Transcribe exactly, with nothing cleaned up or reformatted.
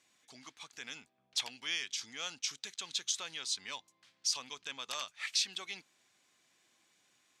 공급 확대는 정부의 중요한 주택정책 수단이었으며 선거 때마다 핵심적인